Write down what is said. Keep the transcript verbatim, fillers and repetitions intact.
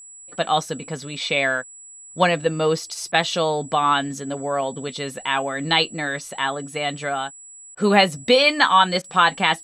but also because we share one of the most special bonds in the world, which is our night nurse, Alexandra, who has been on this podcast